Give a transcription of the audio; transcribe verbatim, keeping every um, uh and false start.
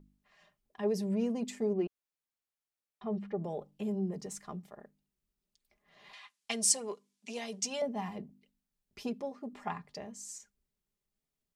I was really, truly comfortable in the discomfort. And so the idea that people who practice